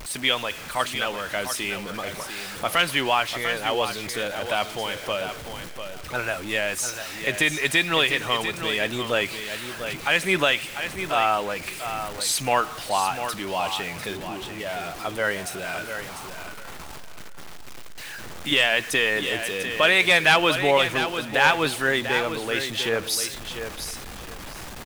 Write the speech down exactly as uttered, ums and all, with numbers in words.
to be on like Cartoon Network. I'd see him. My, my friends would be watching it. I wasn't into it at that point, but I don't know. Yeah, it's it didn't it didn't really hit home with me. I need like I just need like uh, like smart plot to be watching. Cause yeah, I'm very into that. Yeah, it did. It did. But again, that was more like that was very big on relationships.